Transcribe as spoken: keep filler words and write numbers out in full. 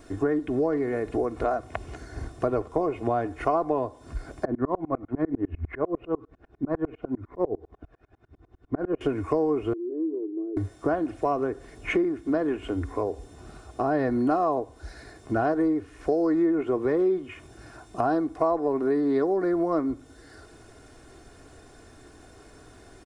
a great warrior at one time. But of course, my tribal and Roman name is Joseph Medicine Crow. Medicine Crow is the name of my grandfather, Chief Medicine Crow. I am now ninety-four years of age. I'm probably the only one